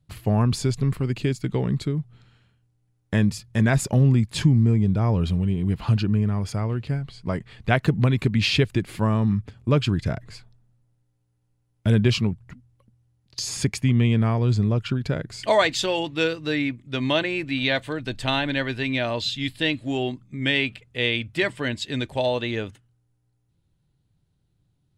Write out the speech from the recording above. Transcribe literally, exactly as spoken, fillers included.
farm system for the kids to going to. And and that's only two million dollars. And when we have one hundred million dollars salary caps, like that could, money could be shifted from luxury tax. An additional sixty million dollars in luxury tax. All right, so the, the, the money, the effort, the time, and everything else you think will make a difference in the quality of